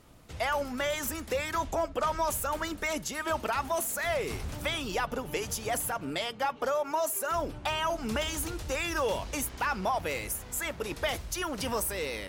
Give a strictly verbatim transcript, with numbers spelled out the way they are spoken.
É um mês inteiro com promoção imperdível pra você. Vem e aproveite essa mega promoção. É o mês inteiro. Está Móveis, sempre pertinho de você.